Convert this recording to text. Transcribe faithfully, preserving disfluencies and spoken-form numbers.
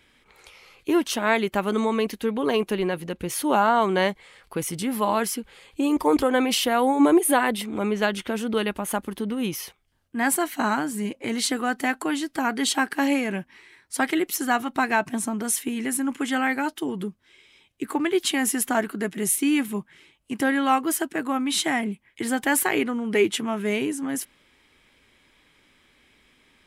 E o Charlie estava num momento turbulento ali na vida pessoal, né, com esse divórcio, e encontrou na Michelle uma amizade, uma amizade que ajudou ele a passar por tudo isso. Nessa fase, ele chegou até a cogitar deixar a carreira, só que ele precisava pagar a pensão das filhas e não podia largar tudo. E como ele tinha esse histórico depressivo, então ele logo se apegou a Michelle. Eles até saíram num date uma vez, mas